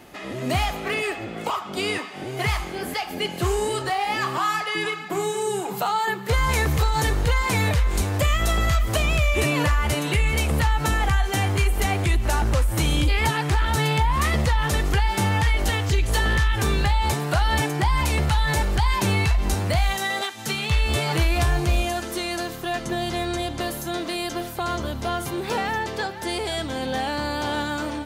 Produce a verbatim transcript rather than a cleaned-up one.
Nesbru, fuck you! tretten sekstito, det har du i bo! For en player, for en player, den er fin! Hun er en luring som er alle disse gutta på si. Ja, kom igjen, da vi player, disse chicks er noe mer. For en player, for en player, den er fin! Vi er niogtyve frøkner inn i bussen, vi befaler basen helt opp til himmelen.